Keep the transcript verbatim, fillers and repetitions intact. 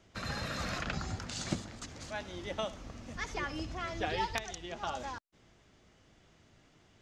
换你溜。那小鱼开，小鱼开你溜好了。